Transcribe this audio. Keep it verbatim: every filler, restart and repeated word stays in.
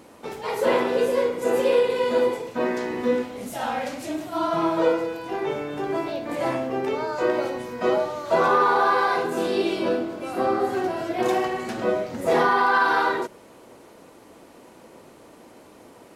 That's when he succeeded and started to fall. Haunting over there, down.